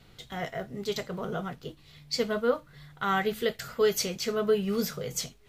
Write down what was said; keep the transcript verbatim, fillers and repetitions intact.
যেটাকে বললাম আর কি সেভাবেও রিফ্লেক্ট হয়েছে, সেভাবেও ইউজ হয়েছে।